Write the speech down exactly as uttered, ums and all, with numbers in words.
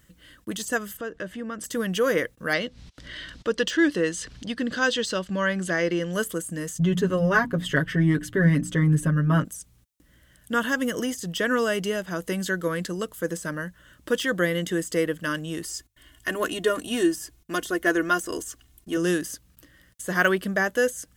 We just have a, f- a few months to enjoy it, right? But the truth is, you can cause yourself more anxiety and listlessness due to the lack of structure you experience during the summer months. Not having at least a general idea of how things are going to look for the summer puts your brain into a state of non-use. And what you don't use, much like other muscles, you lose. So how do we combat this?